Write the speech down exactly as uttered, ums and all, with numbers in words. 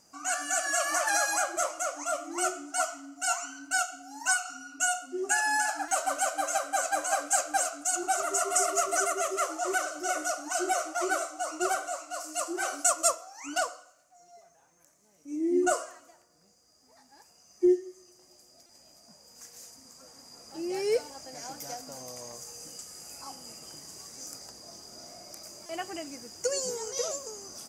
Enak udah gitu. Tuing, tuing.